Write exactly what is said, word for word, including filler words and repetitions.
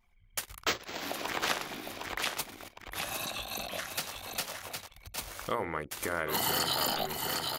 Oh my god, it's on top of me.